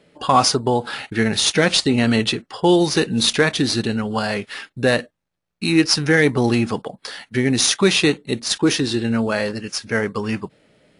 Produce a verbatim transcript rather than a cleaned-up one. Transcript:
possible. If you're going to stretch the image, it pulls it and stretches it in a way that it's very believable. If you're going to squish it, it squishes it in a way that it's very believable.